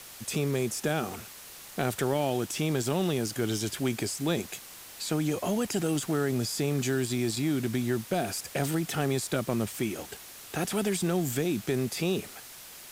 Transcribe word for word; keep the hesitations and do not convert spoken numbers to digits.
teammates down. After all, a team is only as good as its weakest link. So you owe it to those wearing the same jersey as you to be your best every time you step on the field. That's why there's no vape in team.